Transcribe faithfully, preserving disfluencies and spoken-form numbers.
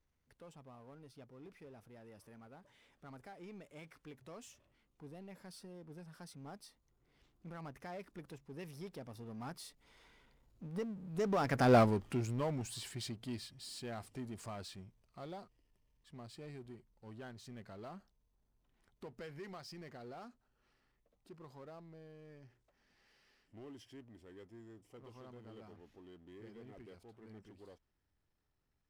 εκτός από αγώνες για πολύ πιο ελαφριά διαστρέμματα. Πραγματικά είμαι έκπληκτος που δεν, έχασε, που δεν θα χάσει μάτς. Είμαι πραγματικά έκπληκτος που δεν βγήκε από αυτό το μάτς. Δεν, δεν μπορώ να καταλάβω τους νόμους της φυσικής σε αυτή τη φάση. Αλλά σημασία έχει ότι ο Γιάννης είναι καλά, το παιδί μας είναι καλά και προχωράμε. Μόλις ξύπνησα, γιατί φέτος δεν βλέπω πολύ N B A, δεν, δεν, δεν, δεν, δεν, δεν, δεν,